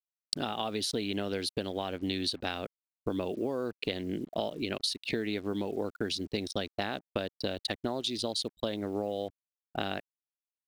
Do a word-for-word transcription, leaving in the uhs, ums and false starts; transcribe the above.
Uh, obviously, you know, there's been a lot of news about remote work and all, you know, security of remote workers and things like that. But uh, technology is also playing a role uh,